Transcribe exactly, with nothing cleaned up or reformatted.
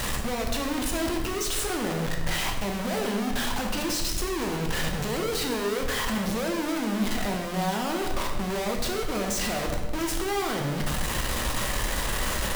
Their turn fight against four, and then against three, then two, and then one, and now Walter must help with one.